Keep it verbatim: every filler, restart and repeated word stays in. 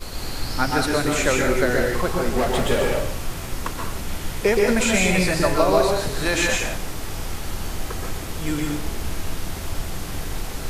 I'm just going to show you very quickly what to do. If the machine is in the lowest position, you